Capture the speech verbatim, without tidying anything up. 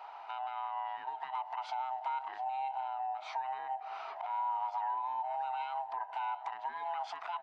Eh, bueno, presidente, a mí eh, me suena eh, desde luego muy bien porque tratar de mensaje